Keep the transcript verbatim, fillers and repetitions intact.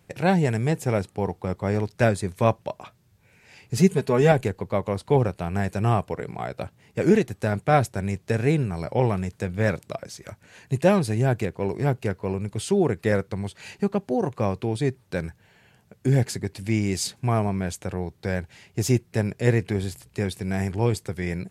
rähjäinen metsäläisporukka, joka ei ollut täysin vapaa. Ja sitten me tuolla jääkiekkokaukalossa kohdataan näitä naapurimaita ja yritetään päästä niiden rinnalle, olla niiden vertaisia. Niin tämä on se jääkiekkoilun, jääkiekkoilun niin kuin suuri kertomus, joka purkautuu sitten yhdeksänkymmentäviisi maailmanmestaruuteen ja sitten erityisesti tietysti näihin loistaviin